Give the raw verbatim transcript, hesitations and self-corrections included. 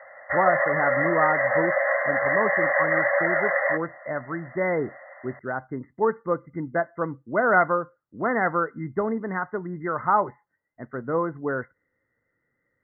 Plus, they have new odds boosts and promotions on your favorite sports every day. With DraftKings Sportsbook, you can bet from wherever, whenever. You don't even have to leave your house. And for those where